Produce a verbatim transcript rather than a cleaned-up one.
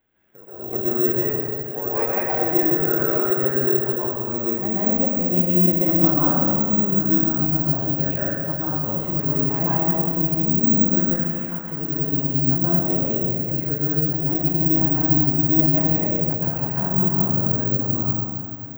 Yesterday, after half an hour of this month.